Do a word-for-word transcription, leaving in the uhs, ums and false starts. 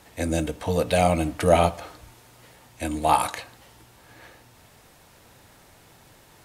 and then to pull it down and drop and lock.